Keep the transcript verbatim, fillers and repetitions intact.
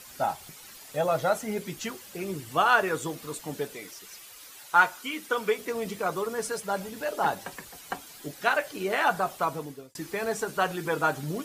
Tá. Ela já se repetiu em várias outras competências. Aqui também tem um indicador de necessidade de liberdade. O cara que é adaptável à mudança e tem a necessidade de liberdade muito